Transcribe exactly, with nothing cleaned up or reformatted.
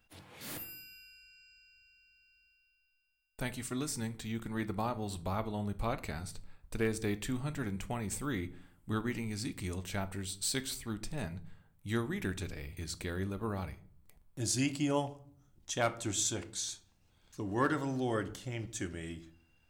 Thank you for listening to You Can Read the Bible's Bible-Only podcast. Today is day two hundred twenty-three. We're reading Ezekiel chapters six through ten. Your reader today is Gary Liberati. Ezekiel chapter six. The word of the Lord came to me,